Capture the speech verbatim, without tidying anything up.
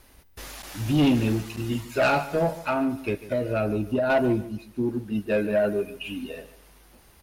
Viene utilizzato anche per alleviare i disturbi delle allergie.